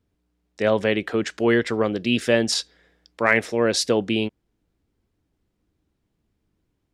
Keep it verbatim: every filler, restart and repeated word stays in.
They elevated Coach Boyer to run the defense. Brian Flores still being